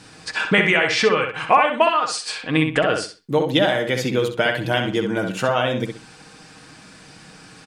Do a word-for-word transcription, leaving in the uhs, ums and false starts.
Maybe I should. I must! And he does. Well, yeah, I guess he goes back in time to give it another try, and the